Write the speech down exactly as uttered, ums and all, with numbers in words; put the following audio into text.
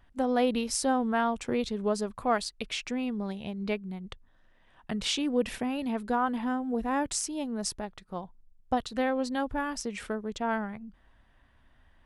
The lady so maltreated was of course extremely indignant, and she would fain have gone home without seeing the spectacle, but there was no passage for retiring.